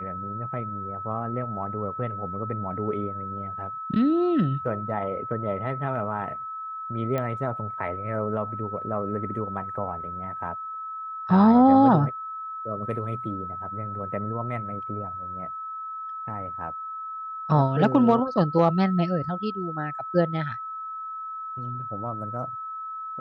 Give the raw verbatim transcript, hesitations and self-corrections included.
แบบนี้ไม่ค่อยมีเพราะเรื่องหมอดูกับเพื่อนผมมันก็เป็นหมอดูเองอะไรเงี้ยครับอืมส่วนใหญ่ส่วนใหญ่ถ้าถ้าแบบว่ามีเรื่องอะไรที่เราสงสัยอะไรเงี้ยเราเราไปดูกับเราเราจะไปดูกับมันก่อนอะไรเงี้ยครับอ๋ใช่แล้วมันก็ดูอให้เรามันก็ดูให้ฟรีนะครับเรื่องดวงแต่ไม่รู้ว่าแม่นไหมอีกเรื่องอะไรเงี้ยใช่ครับอ๋อก็คือแล้วคุณโบ๊ทว่าส่วนตัวแม่นไหมเอ่ยเท่าที่ดูมากับเพื่อนเนี่ยค่ะอืมผมว่ามันก็